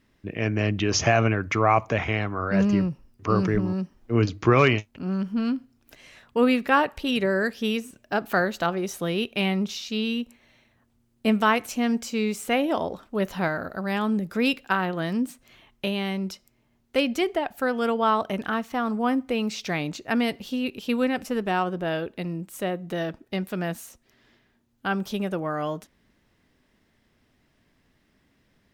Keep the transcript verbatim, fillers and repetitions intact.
and then just having her drop the hammer at mm, the appropriate mm-hmm. moment. It was brilliant. Mm-hmm. Well, we've got Peter. He's up first, obviously, and she invites him to sail with her around the Greek islands, and they did that for a little while, and I found one thing strange. I mean, he, he went up to the bow of the boat and said the infamous, "I'm king of the world."